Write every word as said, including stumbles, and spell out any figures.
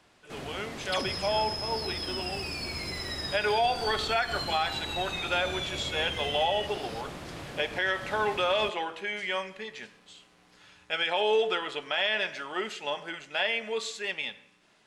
The womb shall be called holy to the Lord, and to offer a sacrifice according to that which is said in the law of the Lord, a pair of turtle doves or two young pigeons. And behold, there was a man in Jerusalem whose name was Simeon.